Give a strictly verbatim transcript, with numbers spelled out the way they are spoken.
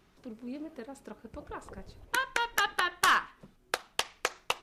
Spróbujemy teraz trochę poklaskać.